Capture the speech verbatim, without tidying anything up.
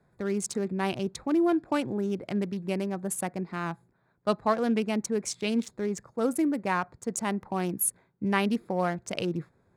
threes to ignite a twenty-one point lead in the beginning of the second half, but Portland began to exchange threes, closing the gap to ten points, ninety-four to eighty.